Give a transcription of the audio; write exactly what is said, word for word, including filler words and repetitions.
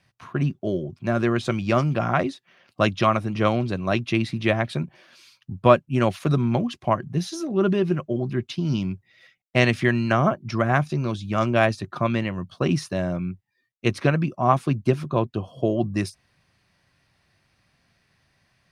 pretty old. Now, there were some young guys like Jonathan Jones and like J C Jackson, but, you know, for the most part, this is a little bit of an older team. And if you're not drafting those young guys to come in and replace them, it's going to be awfully difficult to hold this